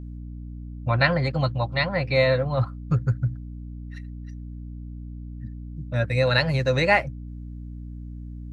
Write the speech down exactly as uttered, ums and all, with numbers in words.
Màu nắng là chỉ có mực một nắng này kia đúng không? Ờ, tự nhiên màu nắng là như tôi biết ấy.